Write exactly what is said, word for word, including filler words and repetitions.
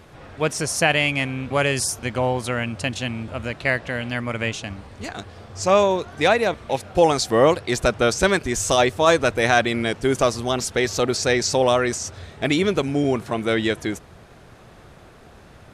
What's the setting and what is the goals or intention of the character and their motivation? Yeah. So the idea of Poland's world is that the seventies sci-fi that they had in uh, two thousand one Space Odyssey, Solaris, and even the moon from the year two thousand